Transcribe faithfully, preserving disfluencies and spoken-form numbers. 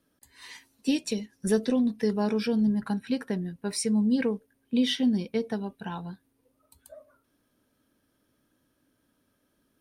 Дети, затронутые вооруженными конфликтами по всему миру, лишены этого права.